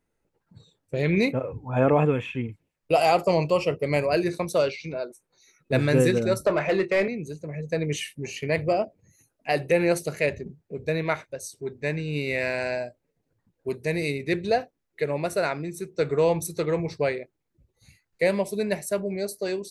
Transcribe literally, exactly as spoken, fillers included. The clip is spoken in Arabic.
فاهمني؟ لا، وعيار واحد وعشرين. لا عيار تمنتاشر كمان، وقال لي خمسة وعشرين ألف. لما ازاي نزلت يا ده؟ اسطى محل تاني، نزلت محل تاني مش مش هناك بقى، اداني يا اسطى خاتم، واداني محبس، واداني آه، واداني دبله. كانوا مثلا عاملين ستة جرام، ستة جرام وشويه. كان المفروض ان حسابهم يا اسطى يوصل